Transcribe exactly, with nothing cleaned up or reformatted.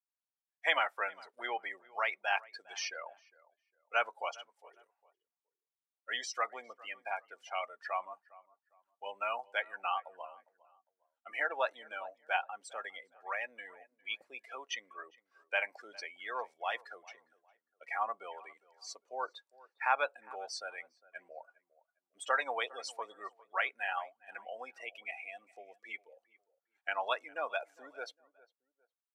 Hey, my friends, we will be right back to the show. But I have a question for you. Are you struggling with the impact of childhood trauma? Well, know that you're not alone. I'm here to let you know that I'm starting a brand new weekly coaching group that includes a year of life coaching, accountability, support, habit and goal setting, and more. I'm starting a waitlist for the group right now, and I'm only taking a handful of people. And I'll let you know that through this